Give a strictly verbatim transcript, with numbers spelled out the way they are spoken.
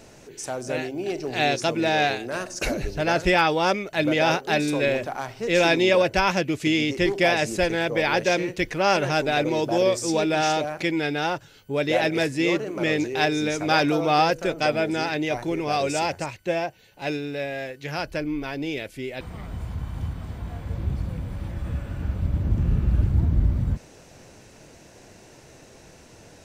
قبل ثلاثة أعوام المياه الإيرانية وتعهدوا في تلك السنة بعدم تكرار هذا الموضوع، ولكننا وللمزيد من المعلومات قررنا أن يكونوا هؤلاء تحت الجهات المعنية في